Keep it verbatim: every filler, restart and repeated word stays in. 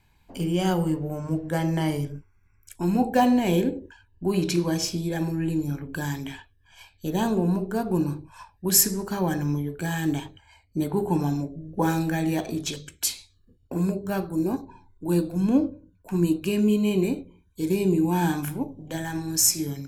eryaweebwa omugga Nile. Omugga Nile guyitibwa Kiyira mu lulimi Oluganda era ng'omugga guno gusibuka wano mu Uganda ne gukoma mu ggwanga lya Egypt. Omugga guno gwe gumu ku migga eminene era emiwanvu ddala mu nsi yonna.